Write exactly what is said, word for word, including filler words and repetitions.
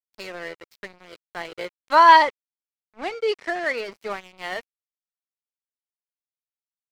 Taylor is extremely excited. But Wendy Curry is joining us.